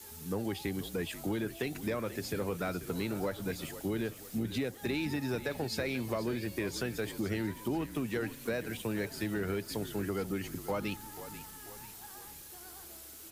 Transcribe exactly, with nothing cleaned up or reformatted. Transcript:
Não gostei muito da escolha. Tank Dell na terceira rodada também não gosto dessa escolha. No dia três eles até conseguem valores interessantes. Acho que o Henry Toto, o Jared Patterson e o Xavier Hudson são jogadores que podem